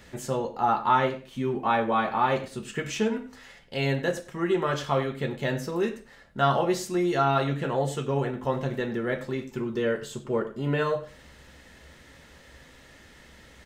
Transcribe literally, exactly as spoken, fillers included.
cancel uh, I Q I Y I subscription, and that's pretty much how you can cancel it. Now, obviously, uh, you can also go and contact them directly through their support email.